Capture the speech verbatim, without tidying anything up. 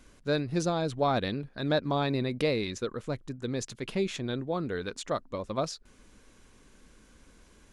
Then his eyes widened and met mine in a gaze that reflected the mystification and wonder that struck both of us.